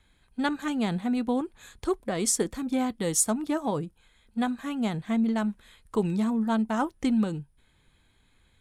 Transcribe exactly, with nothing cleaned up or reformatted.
Năm hai nghìn không trăm hai mươi tư, thúc đẩy sự tham gia đời sống giáo hội. Năm hai nghìn không trăm hai mươi lăm, cùng nhau loan báo tin mừng.